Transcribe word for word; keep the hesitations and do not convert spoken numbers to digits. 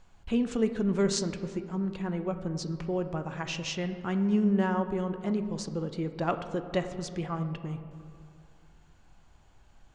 Painfully conversant with the uncanny weapons employed by the Hashashin, I knew now beyond any possibility of doubt that death was behind me.